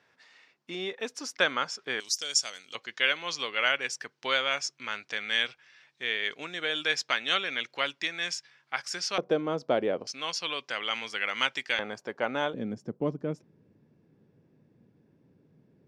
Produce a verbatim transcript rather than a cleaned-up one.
Y estos temas, eh, ustedes saben, lo que queremos lograr es que puedas mantener eh, un nivel de español en el cual tienes acceso a temas variados. No solo te hablamos de gramática en este canal, en este podcast,